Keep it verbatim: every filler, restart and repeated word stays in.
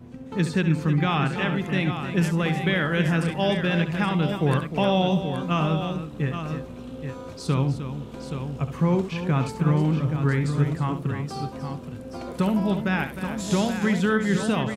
is hidden from God. Everything is laid bare. It has all been accounted for, all of it. So, approach God's throne of grace with confidence. Don't hold back. Don't reserve yourself.